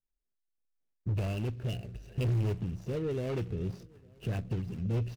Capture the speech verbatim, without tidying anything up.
Donna Cox has written several articles, chapters, and books